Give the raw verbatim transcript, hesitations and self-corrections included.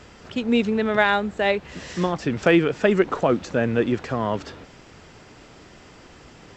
keep moving them around. So, Martin, favourite favourite quote then that you've carved?